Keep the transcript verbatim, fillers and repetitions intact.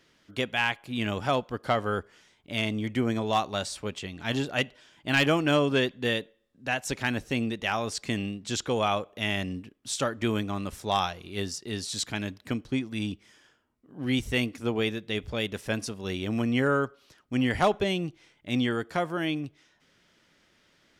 get back, you know, help recover, and you're doing a lot less switching. I just, I, and I don't know that, that that's the kind of thing that Dallas can just go out and start doing on the fly, is, is just kind of completely rethink the way that they play defensively. And when you're, when you're helping and you're recovering,